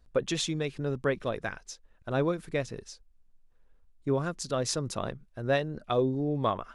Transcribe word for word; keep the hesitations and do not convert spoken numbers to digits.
but just you make another break like that, and I won't forget it. You will have to die sometime, and then, oh mama.